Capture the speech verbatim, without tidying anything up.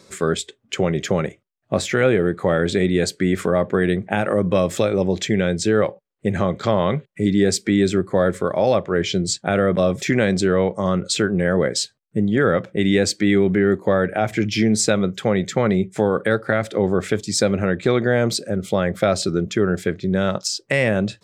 first, twenty twenty. Australia requires A D S B for operating at or above flight level two ninety. In Hong Kong, A D S B is required for all operations at or above two ninety on certain airways. In Europe, A D S B will be required after June seventh, twenty twenty for aircraft over fifty-seven hundred kilograms and flying faster than two hundred fifty knots, and